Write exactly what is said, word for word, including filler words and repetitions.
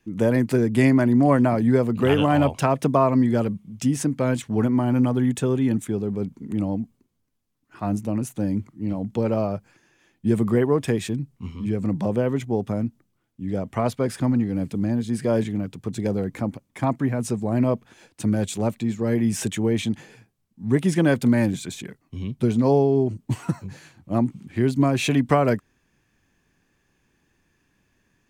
that ain't the game anymore. Now, you have a great lineup all. top to bottom. You got a decent bench. Wouldn't mind another utility infielder, but, you know, Han's done his thing, you know. But uh, you have a great rotation. Mm-hmm. You have an above-average bullpen. You got prospects coming. You're going to have to manage these guys. You're going to have to put together a comp- comprehensive lineup to match lefties, righties, situation. Ricky's going to have to manage this year. Mm-hmm. There's no um, – here's my shitty product.